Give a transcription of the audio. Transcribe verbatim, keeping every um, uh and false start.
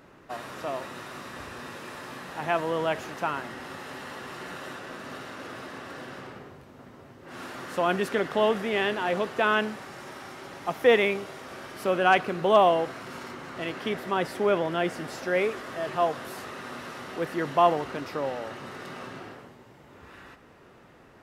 So I have a little extra time. So I'm just going to close the end. I hooked on a fitting so that I can blow, and it keeps my swivel nice and straight. That helps with your bubble control.